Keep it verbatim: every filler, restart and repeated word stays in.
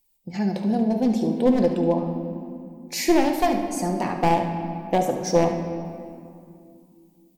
你看看同学们的问题有多么的多。吃完饭想打包要怎么说？